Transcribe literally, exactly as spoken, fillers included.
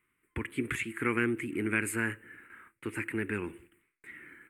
pod tím příkrovem té inverze to tak nebylo.